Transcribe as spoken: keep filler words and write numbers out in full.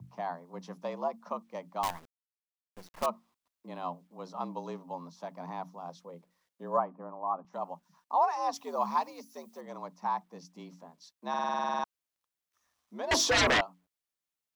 carry, which if they let Cook get going, because Cook, you know, was unbelievable in the second half last week. You're right, they're in a lot of trouble. I want to ask you, though, how do you think they're going to attack this defense? Now, Minnesota